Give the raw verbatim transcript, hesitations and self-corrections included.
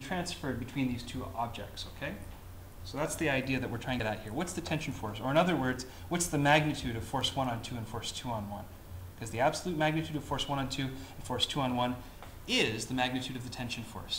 transferred between these two objects, okay? So that's the idea that we're trying to get at here. What's the tension force? Or in other words, what's the magnitude of force one on two and force two on one? Because the absolute magnitude of force one on two and force two on one is the magnitude of the tension force.